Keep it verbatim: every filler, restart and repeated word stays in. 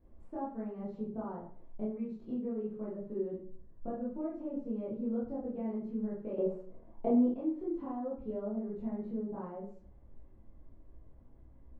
suffering as she thought, and reached eagerly for the food. But before tasting it, he looked up again into her face, and the infantile appeal had returned to his eyes.